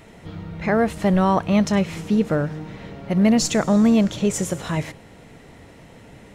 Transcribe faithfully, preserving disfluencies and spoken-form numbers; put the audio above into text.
Paraphenol anti-fever. Administer only in cases of high fever.